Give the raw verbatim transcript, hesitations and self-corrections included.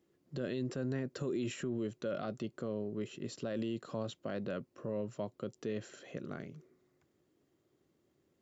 The Internet took issue with the article which is likely caused by the provocative headline